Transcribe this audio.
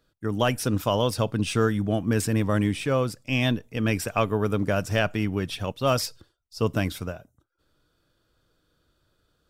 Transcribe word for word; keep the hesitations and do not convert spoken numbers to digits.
Your likes and follows help ensure you won't miss any of our new shows, and it makes the algorithm gods happy, which helps us. So thanks for that.